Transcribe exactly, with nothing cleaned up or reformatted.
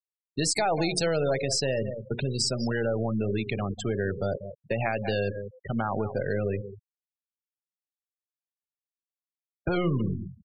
This got leaked early, like I said, because of some weirdo wanted to leak it on Twitter, but they had to come out with it early. Boom.